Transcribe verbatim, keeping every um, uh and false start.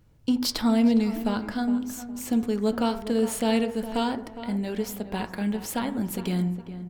Each time a new thought comes, simply look off to the side of the thought and notice the background of silence again.